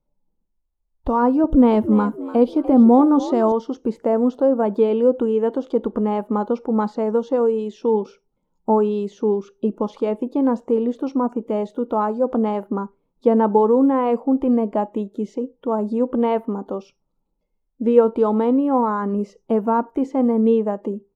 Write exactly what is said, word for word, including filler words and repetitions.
Το Άγιο Πνεύμα έρχεται μόνο σε όσους πιστεύουν στο Ευαγγέλιο του Ύδατος και του Πνεύματος που μας έδωσε ο Ιησούς. Ο Ιησούς υποσχέθηκε να στείλει στους μαθητές του το Άγιο Πνεύμα για να μπορούν να έχουν την εγκατοίκηση του Αγίου Πνεύματος. Διότι ο μεν Ιωάννης εβάπτισεν εν ύδατι,